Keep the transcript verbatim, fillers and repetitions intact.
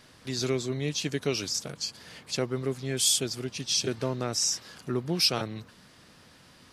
i zrozumieć i wykorzystać. Chciałbym również zwrócić się do nas, Lubuszan,